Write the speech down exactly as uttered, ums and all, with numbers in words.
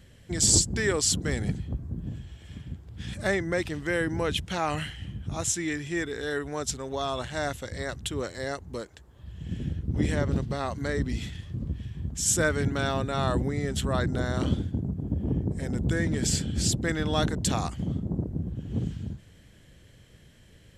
It's still spinning. Ain't making very much power. I see it hit it every once in a while, a half an amp to an amp, but we having about maybe seven mile an hour winds right now, and the thing is spinning like a top.